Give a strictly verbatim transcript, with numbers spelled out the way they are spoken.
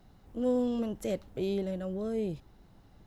มึงมันเจ็ดปีเลยนะเว้ย